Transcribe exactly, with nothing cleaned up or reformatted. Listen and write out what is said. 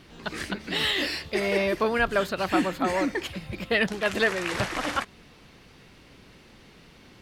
eh, ponme un aplauso, Rafa, por favor, que, que nunca te lo he pedido.